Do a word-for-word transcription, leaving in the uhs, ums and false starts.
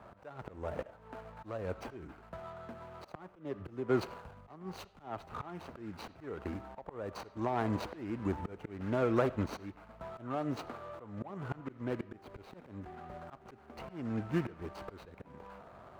data layer, layer two. CypherNet delivers unsurpassed high-speed security, operates at line speed with virtually no latency, and runs from one hundred megabits per second up to ten gigabits per second.